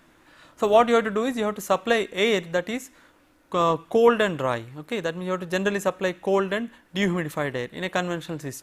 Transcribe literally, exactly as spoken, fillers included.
So, what you have to do is you have to supply air that is uh, cold and dry, okay. That means you have to generally supply cold and dehumidified air in a conventional system.